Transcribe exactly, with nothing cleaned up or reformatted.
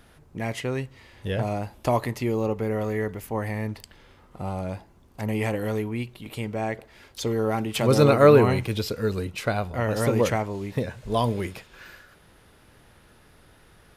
naturally. Yeah. Uh, talking to you a little bit earlier beforehand. Uh, I know you had an early week. You came back, so we were around each other. It wasn't an early week. It's just an early travel. Or early travel week. Yeah, long week.